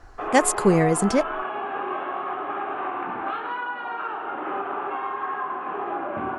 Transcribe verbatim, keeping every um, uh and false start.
That's queer, isn't it?